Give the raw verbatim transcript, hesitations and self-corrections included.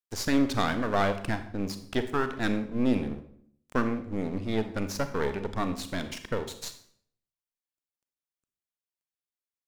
At the same time arrived Captains Giffard and Minu, from whom he had been separated upon the Spanish coasts.